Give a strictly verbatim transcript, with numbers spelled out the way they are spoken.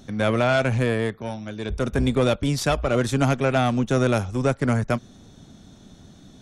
de hablar eh, con el director técnico de APINSA para ver si nos aclara muchas de las dudas que nos están